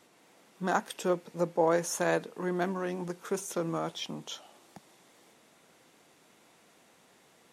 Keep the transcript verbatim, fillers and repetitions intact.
"Maktub," the boy said, remembering the crystal merchant.